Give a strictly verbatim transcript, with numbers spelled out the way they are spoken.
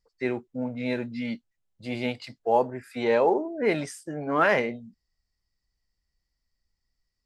ter com dinheiro de, de gente pobre, fiel, eles não é...